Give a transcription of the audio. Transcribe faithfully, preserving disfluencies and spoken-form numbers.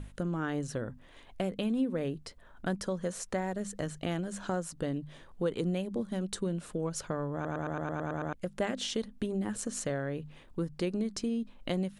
the miser, at any rate until his status as Anna's husband would enable him to enforce her right, if that should be necessary, with dignity and